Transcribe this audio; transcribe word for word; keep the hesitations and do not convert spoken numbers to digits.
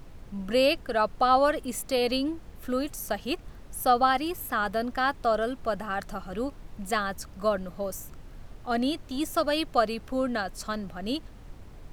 brake र power steering फ्लुइडसहित सवारी साधनका तरल पदार्थहरू जाँच गर्नुहोस् अनि ती सबै परिपूर्ण छन् भनी